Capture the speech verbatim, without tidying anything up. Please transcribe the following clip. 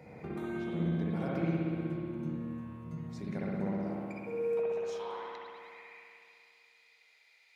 Solamente para ti se encarga.